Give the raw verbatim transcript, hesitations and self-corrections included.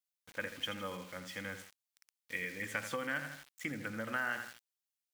estar escuchando canciones eh, de esa zona sin entender nada.